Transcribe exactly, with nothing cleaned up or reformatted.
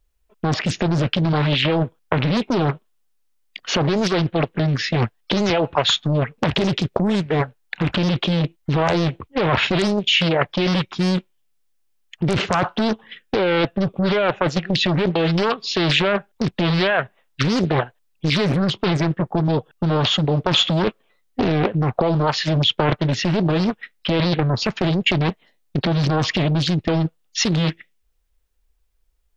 Nós que estamos aqui numa região agrícola, sabemos a importância. Quem é o pastor? Aquele que cuida, aquele que vai à frente, aquele que, de fato, é, procura fazer com que o seu rebanho seja e tenha vida. Jesus, por exemplo, como o nosso bom pastor, é, na qual nós fizemos parte desse rebanho, quer ir à nossa frente, né? E todos nós queremos, então, seguir